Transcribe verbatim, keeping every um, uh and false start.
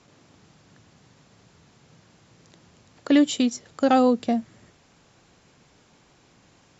включить караоке